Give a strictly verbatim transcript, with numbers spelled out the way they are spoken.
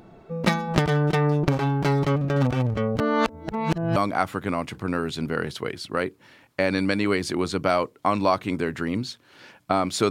Young African entrepreneurs in various ways, right? And in many ways, it was about unlocking their dreams. Um, so